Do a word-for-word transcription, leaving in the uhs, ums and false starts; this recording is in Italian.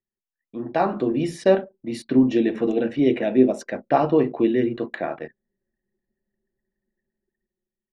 Intanto Visser distrugge le fotografie che aveva scattato e quelle ritoccate.